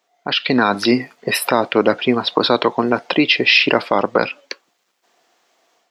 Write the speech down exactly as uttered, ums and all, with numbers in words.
Ashkenazy è stato dapprima sposato con l'attrice Shira Farber.